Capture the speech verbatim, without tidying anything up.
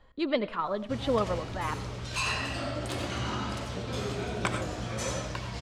You've been to college, but she'll overlook that.